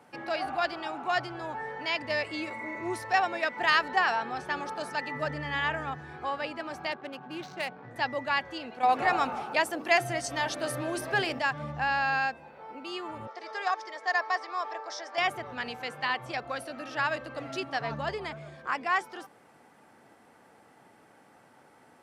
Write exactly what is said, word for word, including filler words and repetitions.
To iz godine u godinu negde i uspevamo i opravdavamo, samo što svake godine naravno idemo stepenik više sa bogatijim programom. Ja sam presrećna što smo uspeli da mi u teritoriji opštine Stara Pazova imamo preko šezdeset manifestacija koje se održavaju tokom čitave godine, a gastro